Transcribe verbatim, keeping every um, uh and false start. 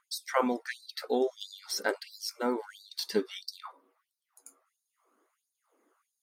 Promulgate all use and has no right to veto.